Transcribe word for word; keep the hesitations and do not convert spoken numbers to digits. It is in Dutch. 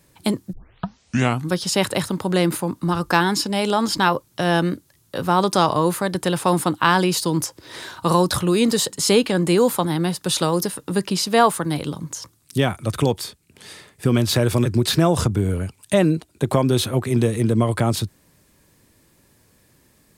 En ja. wat je zegt, echt een probleem voor Marokkaanse Nederlanders. Nou, um, we hadden het al over. De telefoon van Ali stond roodgloeiend. Dus zeker een deel van hem heeft besloten, we kiezen wel voor Nederland. Ja, dat klopt. Veel mensen zeiden van, het moet snel gebeuren. En er kwam dus ook in de, in de Marokkaanse